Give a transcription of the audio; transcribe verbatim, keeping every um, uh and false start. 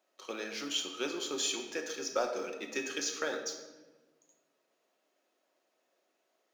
Entre les jeux sur réseaux sociaux Tetris Battle et Tetris Friends.